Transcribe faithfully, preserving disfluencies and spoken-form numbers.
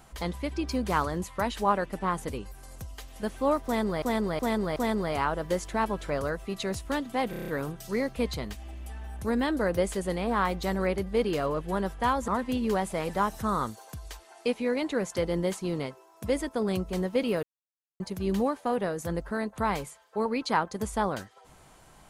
and fifty-two gallons fresh water capacity. The floor plan, lay, plan, lay, plan, lay, plan layout of this travel trailer features front bedroom, rear kitchen. Remember, this is an A I-generated video of one of thousand R V U S A dot com. If you're interested in this unit, visit the link in the video to view more photos and the current price, or reach out to the seller.